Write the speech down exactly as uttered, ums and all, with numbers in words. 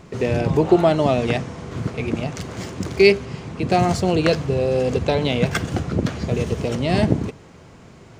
Ada buku manualnya kayak gini ya. Oke, kita langsung lihat de detailnya ya. Kita lihat detailnya.